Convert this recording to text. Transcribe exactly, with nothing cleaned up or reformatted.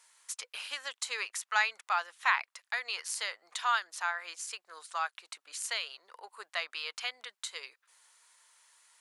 hitherto explained by the fact only at certain times are his signals likely to be seen, or could they be attended to?